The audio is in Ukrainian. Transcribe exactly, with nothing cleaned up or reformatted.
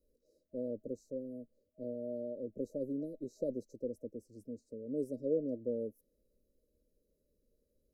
е, прийшла, е, прийшла війна і ще десь чотириста тисяч знищили. Ну і загалом, якби,